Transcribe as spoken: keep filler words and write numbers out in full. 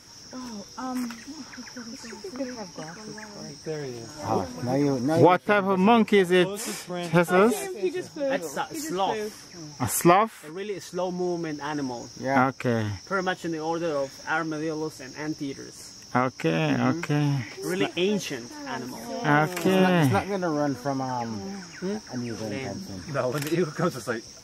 Oh, um, right there he is. Oh, now you, now what type of monkey is it, Jesus? He just That's a sloth. A sloth? A really slow movement animal. Yeah. Okay. Pretty much in the order of armadillos and anteaters. Okay, mm-hmm. okay. Really ancient animal. Okay. It's not, it's not going to run from um, hmm? an eagle. No, when the eagle comes, it's like,